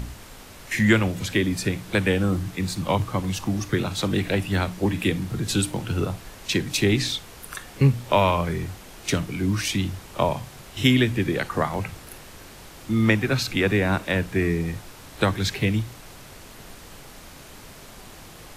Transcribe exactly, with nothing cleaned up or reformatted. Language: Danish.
hyre nogle forskellige ting. Blandt andet en sådan upcoming skuespiller, som ikke rigtig har brudt igennem på det tidspunkt, der hedder Chevy Chase. Mm. Og øh, John Belushi og hele det der crowd. Men det der sker, det er, at øh, Douglas Kenney